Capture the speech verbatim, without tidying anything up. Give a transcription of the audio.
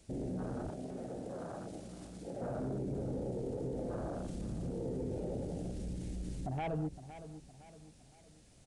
And how do we, and how do we, and how do we